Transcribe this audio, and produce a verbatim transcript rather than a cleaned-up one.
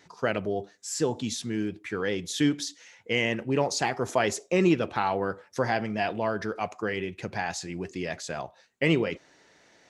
incredible, silky smooth, pureed soups. And we don't sacrifice any of the power for having that larger upgraded capacity with the X L. Anyway,